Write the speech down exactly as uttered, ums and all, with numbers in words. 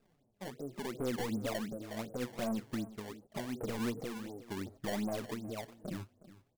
Jackson.